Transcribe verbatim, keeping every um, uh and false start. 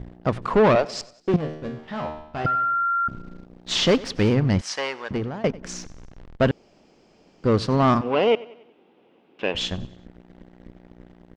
Of course, he has been helped by... Shakespeare may say what he likes, but it goes a long way. Fiction.